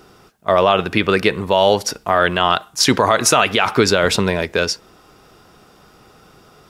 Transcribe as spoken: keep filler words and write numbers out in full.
or a lot of the people that get involved are not super hard. It's not like Yakuza or something like this.